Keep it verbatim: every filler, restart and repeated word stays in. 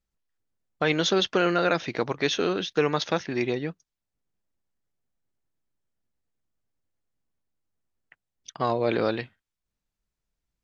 Ay, ¿no sabes poner una gráfica? Porque eso es de lo más fácil, diría yo. Ah, vale, vale.